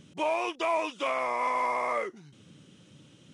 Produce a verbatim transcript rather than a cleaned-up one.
Bulldozer!